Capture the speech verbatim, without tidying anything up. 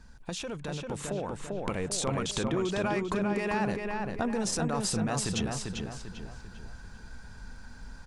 I should have done it before, before, but I had so but much to so do much that, to I, do that I couldn't get, at, it. get at it. I'm going to send I'm off some, some messages. messages.